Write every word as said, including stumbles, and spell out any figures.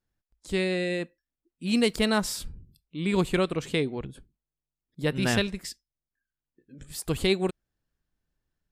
Και είναι και ένας λίγο χειρότερος Hayward. Γιατί ναι. οι Celtics στο Hayward